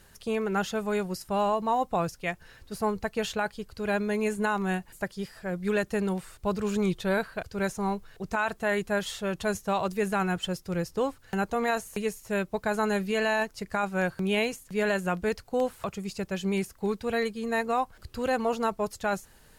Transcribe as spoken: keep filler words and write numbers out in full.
nasze województwo małopolskie. Tu są takie szlaki, które my nie znamy z takich biuletynów podróżniczych, które są utarte i też często odwiedzane przez turystów. Natomiast jest pokazane wiele ciekawych miejsc, wiele zabytków, oczywiście też miejsc kultu religijnego, które można podczas